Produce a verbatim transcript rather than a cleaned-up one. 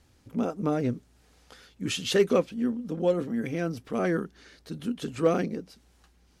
mayim. You should shake off your, the water from your hands prior to to drying it.